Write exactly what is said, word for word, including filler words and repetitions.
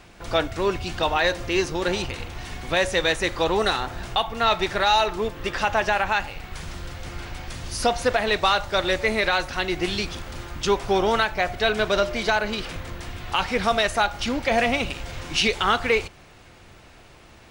Control की कवायद तेज हो रही है, वैसे वैसे कोरोना अपना विकराल रूप दिखाता जा रहा है। सबसे पहले बात कर लेते हैं राजधानी दिल्ली की, जो कोरोना कैपिटल में बदलती जा रही है। आखिर हम ऐसा क्यों कह रहे हैं? ये आंकड़े